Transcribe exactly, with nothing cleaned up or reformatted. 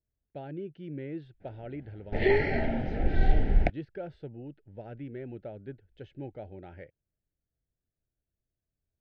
پانی کی میز پہاڑی ڈھلوان جس کا ثبوت وادی میں متعدد چشموں کا ہونا ہے۔